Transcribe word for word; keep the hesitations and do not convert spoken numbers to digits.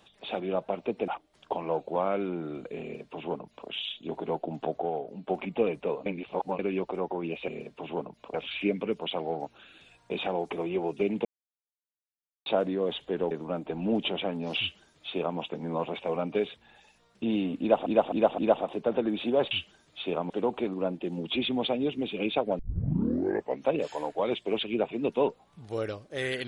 salió la parte tela. Con lo cual, eh, pues bueno, pues yo creo que un poco, un poquito de todo. Pero yo creo que hoy es, eh, pues bueno, pues siempre pues algo, es algo que lo llevo dentro. Espero que durante muchos años sigamos teniendo restaurantes y, y, la, y, la, y, la, y la faceta televisiva es, sigamos, espero que durante muchísimos años me sigáis aguantando la pantalla, con lo cual espero seguir haciendo todo. Bueno, eh,